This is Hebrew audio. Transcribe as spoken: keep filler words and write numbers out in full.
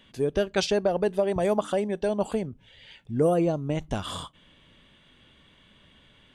ויותר קשה בהרבה דברים. היום החיים יותר נוחים. לא היה מתח.